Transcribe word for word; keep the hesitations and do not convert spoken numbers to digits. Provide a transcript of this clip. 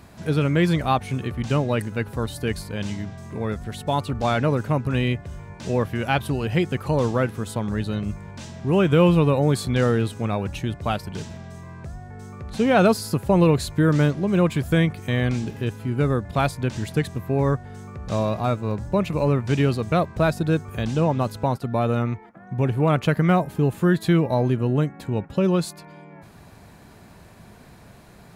is an amazing option if you don't like the Vic First sticks, and you, or if you're sponsored by another company, or if you absolutely hate the color red for some reason. Really, those are the only scenarios when I would choose Plastidip. So yeah, that's just a fun little experiment. Let me know what you think, and if you've ever Plastidip your sticks before. Uh, I have a bunch of other videos about Plastidip, and no, I'm not sponsored by them. But if you want to check them out, feel free to. I'll leave a link to a playlist.